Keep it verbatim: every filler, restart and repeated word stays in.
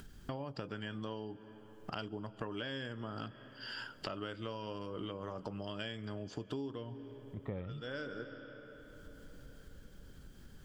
No, está teniendo algunos problemas, tal vez lo, lo acomoden en un futuro. Okay. De,